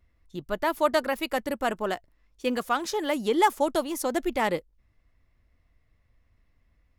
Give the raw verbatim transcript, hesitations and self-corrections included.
இப்பதான் போட்டோகிராஃபி கத்துருப்பாரு போல, எங்க ஃபங்ஷன்ல எல்லா போட்டோவையும் சொதப்பிட்டாரு.